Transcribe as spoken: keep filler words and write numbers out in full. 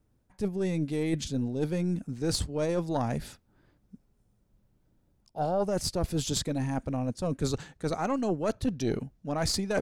actively engaged in living this way of life, all that stuff is just going to happen on its own. Because because I don't know what to do when I see that